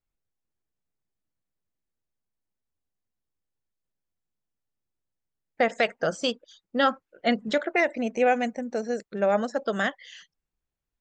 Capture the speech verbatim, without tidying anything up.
Perfecto, sí. No, en- yo creo que definitivamente entonces lo vamos a tomar.